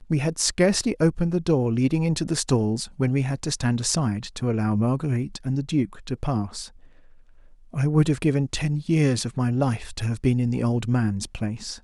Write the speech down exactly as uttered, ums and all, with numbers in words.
We had scarcely opened the door leading into the stalls when we had to stand aside to allow Marguerite and the Duke to pass. I would have given ten years of my life to have been in the old man's place.